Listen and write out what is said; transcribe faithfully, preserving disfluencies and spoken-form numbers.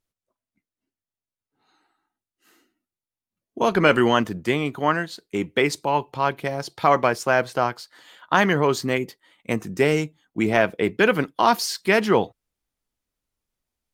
Welcome, everyone, to Dinging Corners, a baseball podcast powered by Slab Stocks. I'm your host, Nate, and today we have a bit of an off-schedule